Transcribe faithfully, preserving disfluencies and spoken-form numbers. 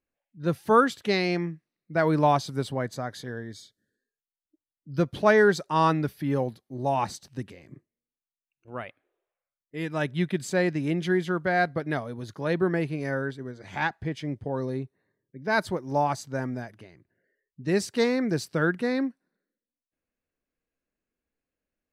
the first game that we lost of this White Sox series, the players on the field lost the game. Right. It like you could say the injuries were bad, but no, it was Gleyber making errors. It was Happ pitching poorly. Like that's what lost them that game. This game, this third game,